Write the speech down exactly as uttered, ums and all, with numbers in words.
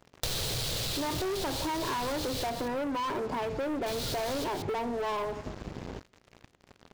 Mapping for ten hours is definitely more enticing than staring at blank walls.